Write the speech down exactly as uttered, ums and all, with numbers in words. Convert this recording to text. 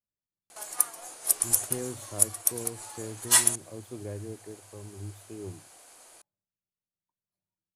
Mikhail Sykes-Pedersen also graduated from Lyceum.